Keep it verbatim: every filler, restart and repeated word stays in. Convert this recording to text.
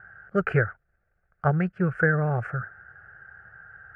Look here, I'll make you a fair offer.